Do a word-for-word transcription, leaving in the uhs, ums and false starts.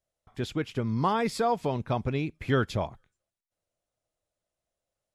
to switch to my cell phone company, Pure Talk.